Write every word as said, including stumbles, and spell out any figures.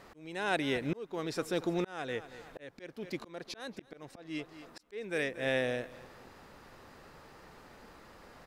luminarie, noi come amministrazione comunale, eh, per tutti i commercianti, per non fargli spendere eh,